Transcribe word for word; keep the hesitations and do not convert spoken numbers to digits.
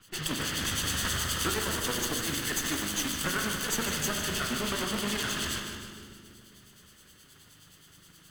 verranno specializzati a numero nominale.